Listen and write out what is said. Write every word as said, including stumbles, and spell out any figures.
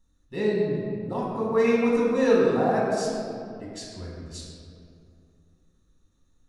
"Then knock away with a will, lads!" exclaimed the